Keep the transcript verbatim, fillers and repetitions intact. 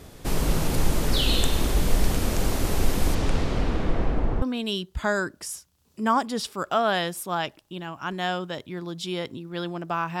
So many perks, not just for us, like, you know, I know that you're legit and you really want to buy a